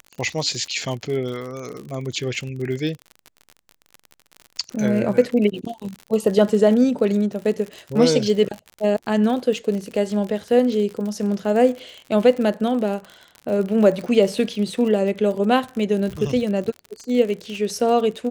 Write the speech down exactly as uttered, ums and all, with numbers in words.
Franchement, c'est ce qui fait un peu euh, ma motivation de me lever. Ouais, en Euh, fait, oui, les gens, ouais, ça devient tes amis, quoi, limite. En fait, euh, moi, je sais ouais, que j'ai débarqué euh, à Nantes, je connaissais quasiment personne, j'ai commencé mon travail. Et en fait, maintenant, bah, euh, bon, bah, du coup, il y a ceux qui me saoulent là, avec leurs remarques, mais de notre côté, mhm, il y en a d'autres aussi avec qui je sors et tout.